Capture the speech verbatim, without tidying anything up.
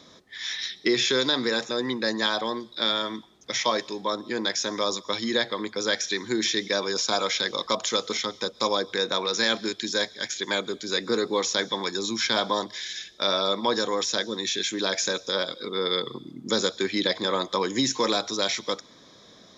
És nem véletlen, hogy minden nyáron a sajtóban jönnek szembe azok a hírek, amik az extrém hőséggel vagy a szárazsággal kapcsolatosak, tehát tavaly például az erdőtüzek, extrém erdőtüzek Görögországban vagy az u es á-ban, Magyarországon is és világszerte vezető hírek nyaranta, hogy vízkorlátozásokat